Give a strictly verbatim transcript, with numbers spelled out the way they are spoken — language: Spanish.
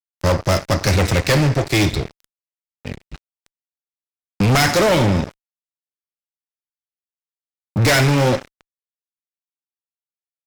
para pa, pa que refresquemos un poquito. Macron ganó